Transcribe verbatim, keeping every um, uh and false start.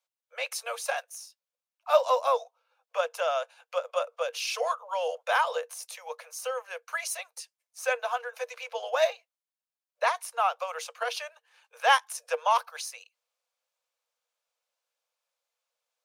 makes no sense. Oh, oh, oh, but, uh, but, but, but short roll ballots to a conservative precinct, send one hundred fifty people away? That's not voter suppression, that's democracy.